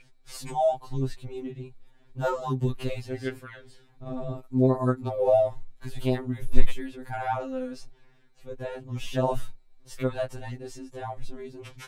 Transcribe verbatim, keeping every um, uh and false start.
small, close community. Not a little bookcase. They're good friends. Uh, more art on the wall, because we can't remove pictures. We're kind of out of those. Let's put that little shelf. Let's go with that tonight. This is down for some reason.